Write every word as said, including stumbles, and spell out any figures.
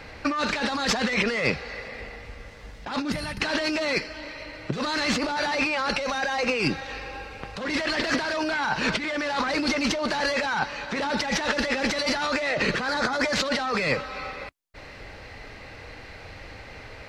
मौत का तमाशा देखने। आप मुझे लटका देंगे, जुबान ऐसी बाहर आएगी, आंखें बाहर आएगी, थोड़ी देर लटकता रहूंगा, फिर ये मेरा भाई मुझे नीचे उतार देगा, फिर आप चर्चा करते घर चले जाओगे, खाना खाओगे, सो जाओगे।